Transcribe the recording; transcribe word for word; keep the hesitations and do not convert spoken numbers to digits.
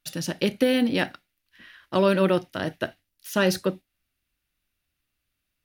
eteen ja aloin odottaa, että saisiko